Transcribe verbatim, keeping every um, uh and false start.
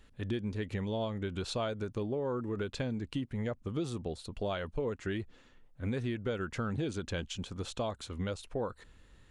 It didn't take him long to decide that the Lord would attend to keeping up the visible supply of poetry, and that he had better turn his attention to the stocks of messed pork.